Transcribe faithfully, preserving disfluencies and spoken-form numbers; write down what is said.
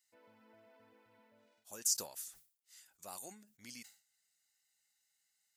Holzdorf. Warum Militär